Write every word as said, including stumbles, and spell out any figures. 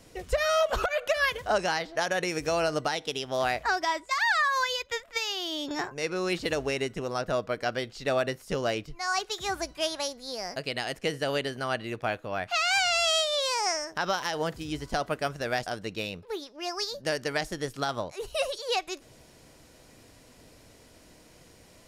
Oh my god! Oh gosh, I'm not even going on the bike anymore. Oh god, no! I hit the thing! Maybe we should have waited to unlock the whole parkour, but you know what? It's too late. No, I think it was a great idea. Okay, no, it's because Zoe doesn't know how to do parkour. Hey! How about I want you to use the teleport gun for the rest of the game? Wait, really? The, the rest of this level. You have to...